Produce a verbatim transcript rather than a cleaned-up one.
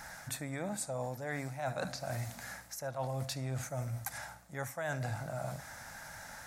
to you. So there you have it. I said hello to you from your friend. Uh,